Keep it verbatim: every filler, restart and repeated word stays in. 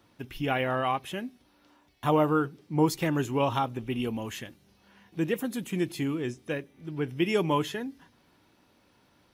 the P I R option. However, most cameras will have the video motion. The difference between the two is that with video motion,